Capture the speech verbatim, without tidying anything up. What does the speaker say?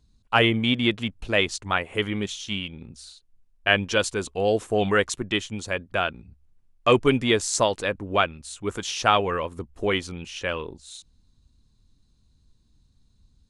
I immediately placed my heavy machines, and just as all former expeditions had done, opened the assault at once with a shower of the poison shells.